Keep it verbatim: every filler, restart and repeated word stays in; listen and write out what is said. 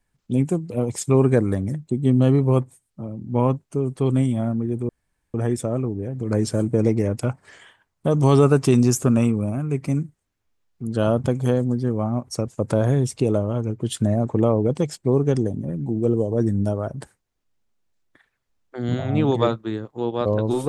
नहीं तो एक्सप्लोर कर लेंगे, क्योंकि मैं भी बहुत अ, बहुत तो, तो नहीं है मुझे तो। दो ढाई साल हो गया, दो ढाई साल पहले गया था। अब बहुत ज़्यादा चेंजेस तो नहीं हुए हैं, लेकिन जहाँ तक है मुझे वहाँ सब पता है। इसके अलावा अगर कुछ नया खुला होगा तो एक्सप्लोर कर लेंगे। गूगल बाबा जिंदाबाद। हम्म, नहीं वहाँ वो के बात भी है, वो बात है। ऑफ